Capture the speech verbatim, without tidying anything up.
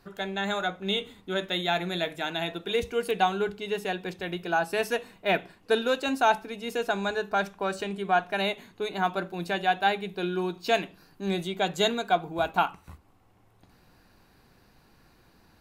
करना है और अपनी जो है तैयारी में लग जाना है। तो प्ले स्टोर से डाउनलोड कीजिए self study classes app. Trilochan Shastri ji से संबंधित फर्स्ट क्वेश्चन की बात करें तो यहाँ पर पूछा जाता है कि त्रिलोचन जी का जन्म कब हुआ था।